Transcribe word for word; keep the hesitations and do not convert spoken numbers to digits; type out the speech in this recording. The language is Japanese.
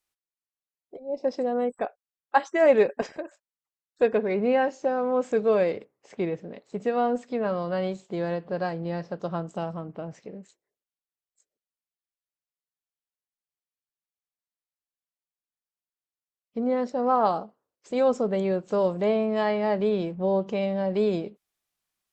イニエスタ知らないか。あ、してはいる。そうか、そうか、イニアシャもすごい好きですね。一番好きなの何って言われたら、イニアシャとハンターハンター好きです。イニアシャは、要素で言うと、恋愛あり、冒険あり、